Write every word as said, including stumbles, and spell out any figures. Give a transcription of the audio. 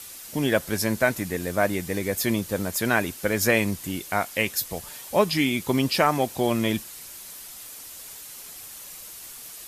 alcuni rappresentanti delle varie delegazioni internazionali presenti a Expo. Oggi cominciamo con il